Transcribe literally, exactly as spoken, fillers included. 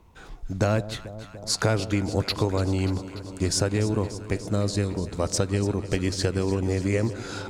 Dať s každým očkovaním desať eur, pätnásť eur, dvadsať eur, päťdesiat eur, neviem,